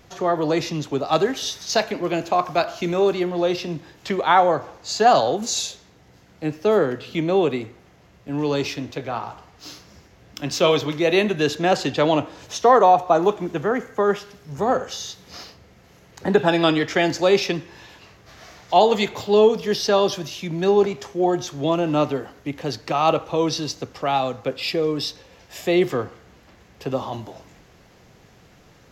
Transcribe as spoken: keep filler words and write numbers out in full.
to our relations with others. Second, we're going to talk about humility in relation to ourselves. And third, humility in relation to God. And so as we get into this message, I want to start off by looking at the very first verse. And depending on your translation, all of you clothe yourselves with humility towards one another, because God opposes the proud but shows favor to the humble.